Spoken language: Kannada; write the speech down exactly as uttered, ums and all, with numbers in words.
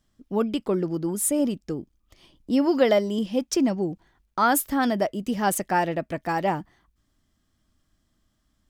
ಒಡ್ಡಿಕೊಳ್ಳುವುದು ಸೇರಿತ್ತು. ಇವುಗಳಲ್ಲಿ ಹೆಚ್ಚಿನವು, ಆಸ್ಥಾನದ ಇತಿಹಾಸಕಾರರ ಪ್ರಕಾರ,